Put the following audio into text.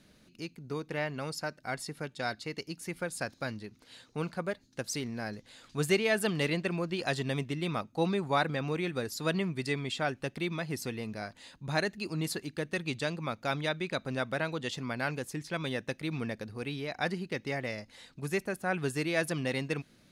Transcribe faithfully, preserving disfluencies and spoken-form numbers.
एक दो त्रै नौ सत्त अट्ठ सिफर चार छे ते एक सिफर सत्त पंज। हुण खबर तफसील नाल। वज़ीर आज़म नरेंद्र मोदी अज नवी दिल्ली में कौमी वार मेमोरियल पर स्वर्णिम विजय मिसाल तकरीब में हिस्सा लेंगे। भारत की उन्नीस सौ इकहत्तर की जंग में कामयाबी का पंजाब बरह को जश्न मनाने का सिलसिला में यह तकरीब मुनक़द हो रही है। आज ही का त्याड़ा है। गुज़िश्ता साल वज़ीर आज़म नरेंद्र